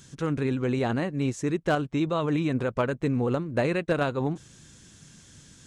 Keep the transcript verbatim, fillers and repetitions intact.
மற்றொன்றில் வெளியான நீ சிரித்தால் தீபாவளி என்ற படத்தின் மூலம் டைரக்டராகவும்